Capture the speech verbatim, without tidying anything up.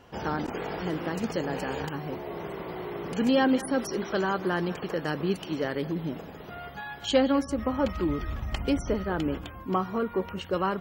फैलता ही चला जा रहा है। दुनिया में सब्ज इनकलाब लाने की तदाबीर की जा रही हैं। शहरों से बहुत दूर इस सहरा में माहौल को खुशगवार